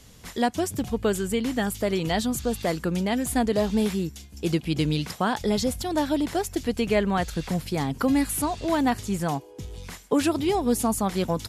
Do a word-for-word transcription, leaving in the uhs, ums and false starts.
La Poste propose aux élus d'installer une agence postale communale au sein de leur mairie. Et depuis deux mille trois, la gestion d'un relais poste peut également être confiée à un commerçant ou un artisan. Aujourd'hui, on recense environ